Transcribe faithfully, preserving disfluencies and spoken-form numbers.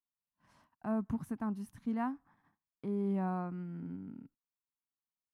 heu, pour cette industrie-là et hem